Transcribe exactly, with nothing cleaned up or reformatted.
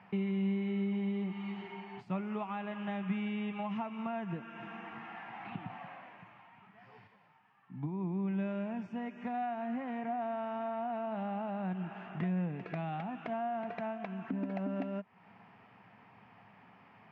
صلوا على النبي محمد. Bula sekaheran dekat tangke